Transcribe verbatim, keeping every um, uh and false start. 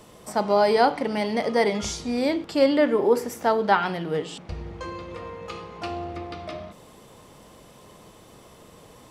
صبايا كرمال نقدر نشيل كل الرؤوس السوداء عن الوجه.